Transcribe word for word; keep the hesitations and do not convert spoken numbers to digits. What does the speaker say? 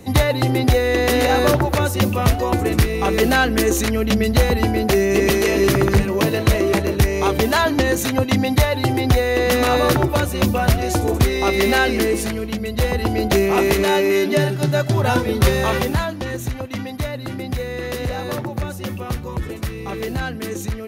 Minjeri minje, yabo kupasi pam comprender. Al final me signo di minjeri minje, welele yelele. Al final me signo di minjeri minje, yabo kupasi pam descobrir. Al final me signo di minjeri minje, al final minjer que te cura minje. Al final me signo di minjeri minje, yabo kupasi pam comprender. Al final me signo